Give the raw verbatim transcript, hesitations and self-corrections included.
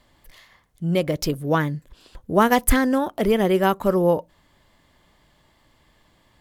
negative one. Wagatano rĩera rĩgakorwo